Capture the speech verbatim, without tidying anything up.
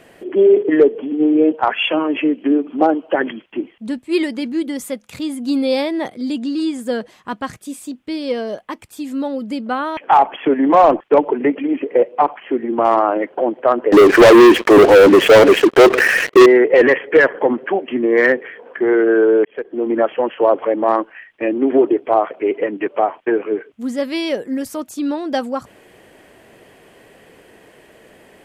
Et les Guinéens a changé de mentalité. Depuis le début de cette crise guinéenne, l'Église a participé euh, activement au débat. Absolument. Donc l'Église est absolument contente. Elle est joyeuse pour euh, le sort de ce peuple et elle espère, comme tout Guinéen, que cette nomination soit vraiment un nouveau départ et un départ heureux. Vous avez le sentiment d'avoir